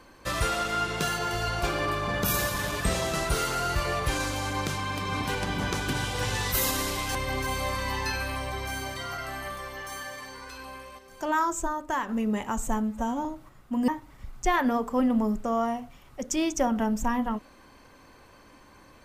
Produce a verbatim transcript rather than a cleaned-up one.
Kalau sao tại mình mày ở xăm tao mừng cha nó khôi là mừng tôi chỉ chọn làm sai rồi